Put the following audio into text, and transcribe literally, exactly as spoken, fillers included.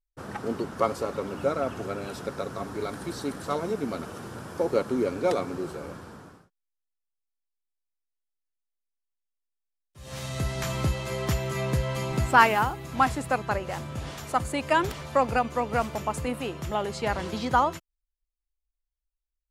untuk bangsa dan negara, bukan hanya sekedar tampilan fisik. Salahnya di mana? Kok gaduh ya? Enggak lah menurut saya. Saya Magister Tarigan. Saksikan program-program Kompas T V melalui siaran digital,